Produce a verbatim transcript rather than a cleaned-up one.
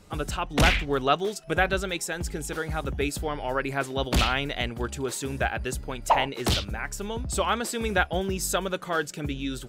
on the top left were levels, but that doesn't make sense considering how the base form already has a level nine, and we're to assume that at this point ten is the maximum. So I'm assuming that only some of the cards can be used